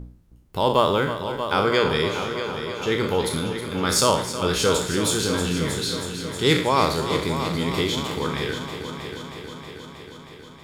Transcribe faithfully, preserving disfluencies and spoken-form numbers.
Paul Butler, Abigail Bache, Jacob Boltzmann, and myself are the show's producers and engineers. Gabe Waz, our booking and communications coordinator.